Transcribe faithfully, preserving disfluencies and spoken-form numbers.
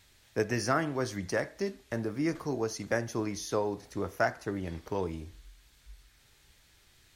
The design was rejected, and the vehicle was eventually sold to a factory employee.